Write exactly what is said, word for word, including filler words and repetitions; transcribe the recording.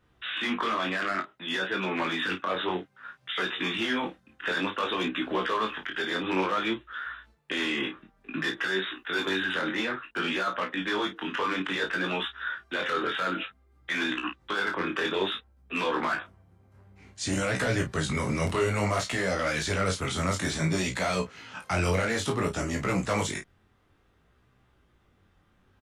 cinco de la mañana ya se normaliza el paso restringido. Tenemos paso veinticuatro horas porque teníamos un horario eh, de tres, tres veces al día, pero ya a partir de hoy puntualmente ya tenemos la transversal en el P R cuarenta y dos normal. Señor alcalde, pues no, no puede uno más que agradecer a las personas que se han dedicado a lograr esto, pero también preguntamos...